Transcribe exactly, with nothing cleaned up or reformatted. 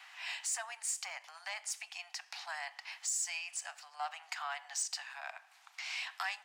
So instead, let's begin to plant seeds of loving kindness to her. I